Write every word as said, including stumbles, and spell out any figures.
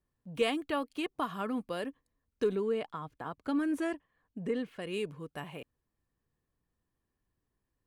گینگٹاک کے پہاڑوں پر طلوع آفتاب کا منظر دل فریب ہوتا ہے۔